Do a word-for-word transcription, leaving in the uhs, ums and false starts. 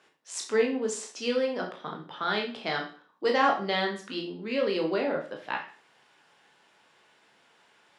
Spring was stealing upon Pine Camp without Nan's being really aware of the fact.